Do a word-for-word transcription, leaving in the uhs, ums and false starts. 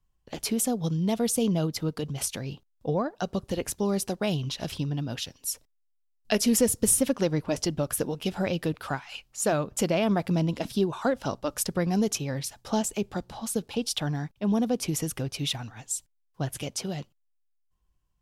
Atoosa will never say no to a good mystery, or a book that explores the range of human emotions. Atoosa specifically requested books that will give her a good cry, so today I'm recommending a few heartfelt books to bring on the tears, plus a propulsive page-turner in one of Atoosa's go-to genres. Let's get to it.